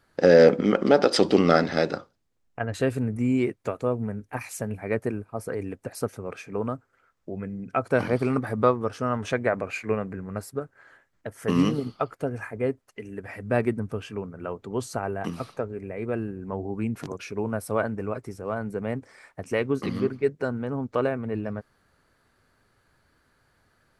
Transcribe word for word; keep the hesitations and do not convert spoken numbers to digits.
آه، م- ماذا تظن عن هذا؟ انا شايف ان دي تعتبر من احسن الحاجات اللي حصل اللي بتحصل في برشلونة، ومن اكتر الحاجات اللي انا بحبها في برشلونة. انا مشجع برشلونة بالمناسبة. فدي مم. من اكتر الحاجات اللي بحبها جدا في برشلونة. لو تبص على مم. اكتر اللعيبة الموهوبين في برشلونة سواء دلوقتي سواء زمان، هتلاقي جزء كبير مم. جدا منهم طالع من اللمسيه